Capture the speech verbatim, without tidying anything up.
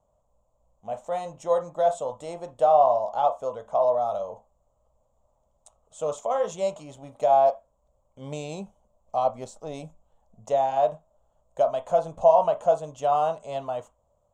My friend Jordan Gressel, David Dahl, outfielder, Colorado. So as far as Yankees, we've got me, obviously, Dad, got my cousin Paul, my cousin John, and my